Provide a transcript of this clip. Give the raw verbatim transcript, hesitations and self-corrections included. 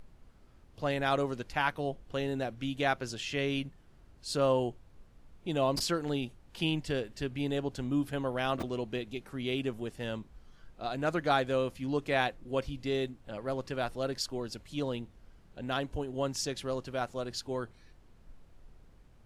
playing out over the tackle, playing in that B gap as a shade. So, you know, I'm certainly keen to, to being able to move him around a little bit, get creative with him. Uh, another guy, though, if you look at what he did, uh, relative athletic score is appealing, a nine point one six relative athletic score.